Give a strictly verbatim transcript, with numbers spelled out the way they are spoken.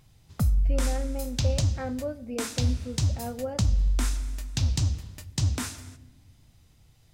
Finalmente, ambos vierten sus aguas